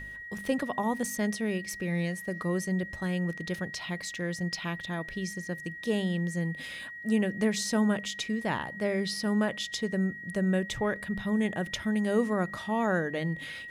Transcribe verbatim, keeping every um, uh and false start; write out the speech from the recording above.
Think of all the sensory experience that goes into playing with the different textures and tactile pieces of the games. And, you know, there's so much to that. There's so much to the the motoric component of turning over a card and,